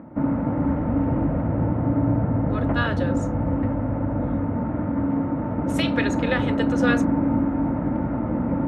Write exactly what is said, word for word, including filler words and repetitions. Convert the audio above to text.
Portallas. Sí, pero es que la gente, tú sabes